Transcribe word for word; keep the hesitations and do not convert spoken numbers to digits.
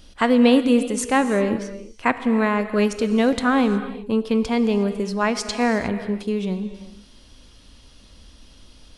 Having made these discoveries, Captain Rag wasted no time in contending with his wife's terror and confusion.